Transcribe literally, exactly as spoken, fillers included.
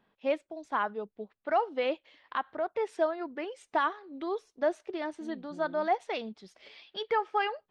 responsável por prover a proteção e o bem-estar dos, das crianças uhum. e dos adolescentes. Então, foi um